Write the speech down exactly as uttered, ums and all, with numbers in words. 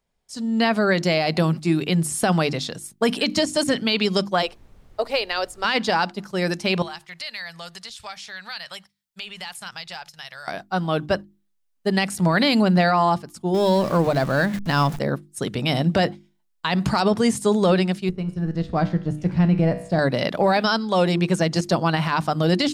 It's never a day I don't do in some way dishes. Like, it just doesn't maybe look like, okay, now it's my job to clear the table after dinner and load the dishwasher and run it. Like, maybe that's not my job tonight, or uh, unload. But the next morning when they're all off at school or whatever, now they're sleeping in, but I'm probably still loading a few things into the dishwasher just to kind of get it started. Or I'm unloading because I just don't want to half unload the dishwasher.